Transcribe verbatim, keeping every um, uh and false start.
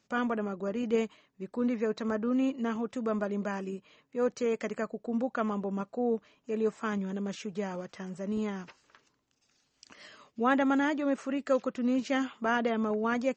pambwa na magwaride, vikundi vya utamaduni na hotuba mbalimbali, vyote katika kukumbuka mambo makuu yaliyofanywa na mashujaa wa Tanzania. Waandamanaji wamefurika huko Tunisia baada ya mauaji ya